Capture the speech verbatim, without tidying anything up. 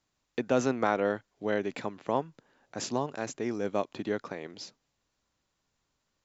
It doesn't matter where they come from, as long as they live up to their claims.